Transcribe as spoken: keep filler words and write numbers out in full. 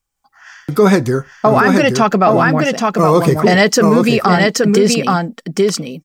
Go ahead, dear. Oh, oh I'm going to talk about. Oh, one I'm going to talk about. Oh, okay, one cool. And it's a movie oh, okay, on. Cool. And it's a movie Disney. on Disney.